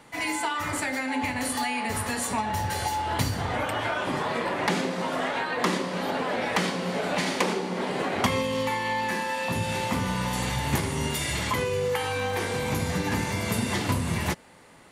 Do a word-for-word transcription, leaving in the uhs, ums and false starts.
These songs are gonna get us laid. It's this one.